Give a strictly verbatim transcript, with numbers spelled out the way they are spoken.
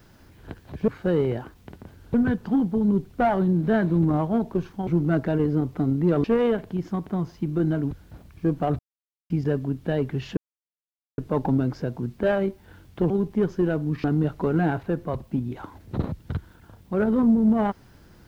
Je vais faire. Je mettrai pour notre part une dinde ou marron que je joue bien qu'à les entendre dire. Cher qui s'entend si bon à l'eau. Je parle si ça coûtaille que je sais pas combien que ça coûtaille. Tout tire c'est la bouche. La mère Colin a fait pas pire. Voilà donc le moment.